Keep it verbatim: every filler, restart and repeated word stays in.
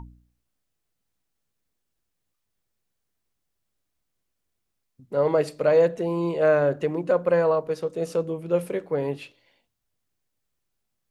Não, mas praia tem, é, tem muita praia lá, o pessoal tem essa dúvida frequente.